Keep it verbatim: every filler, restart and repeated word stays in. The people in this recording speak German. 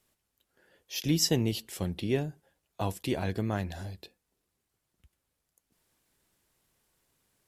Schließe nicht von dir auf die Allgemeinheit.